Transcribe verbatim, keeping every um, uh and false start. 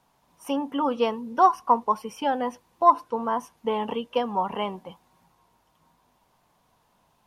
Se incluyen dos composiciones póstumas de Enrique Morrente.